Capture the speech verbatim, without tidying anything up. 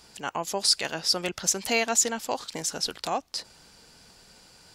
av forskare som vill presentera sina forskningsresultat.